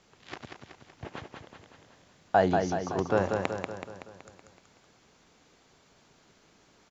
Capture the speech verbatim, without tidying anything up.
Алиса крутая.